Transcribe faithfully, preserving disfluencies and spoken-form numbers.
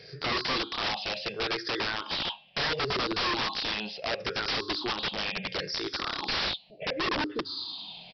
go through the process and really figure out all of the nuances of the vessel before it's ready to begin sea trials.